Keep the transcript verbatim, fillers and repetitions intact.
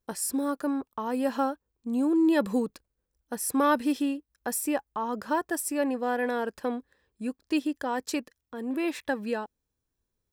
अस्माकम् आयः न्यून्यभूत्! अस्माभिः अस्य आघातस्य निवारणार्थं युक्तिः काचिद् अन्वेष्टव्या।